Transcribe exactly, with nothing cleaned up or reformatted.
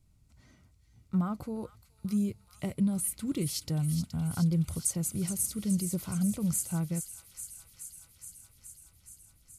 Marco, wie erinnerst du dich denn äh, an den Prozess? Wie hast du denn diese Verhandlungstage?